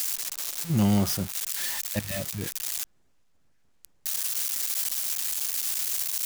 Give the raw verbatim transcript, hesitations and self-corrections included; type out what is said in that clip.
Nossa. É,